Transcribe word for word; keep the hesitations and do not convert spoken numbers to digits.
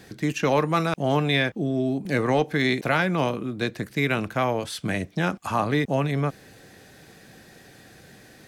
tiče Orbana, on je u Europi trajno detektiran kao smetnja, ali on ima